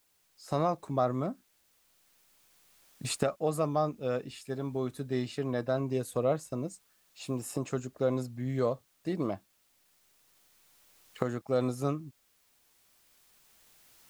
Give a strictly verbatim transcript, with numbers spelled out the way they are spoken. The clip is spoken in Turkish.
Sanal kumar mı? İşte o zaman e, işlerin boyutu değişir. Neden diye sorarsanız, şimdi sizin çocuklarınız büyüyor, değil mi? Çocuklarınızın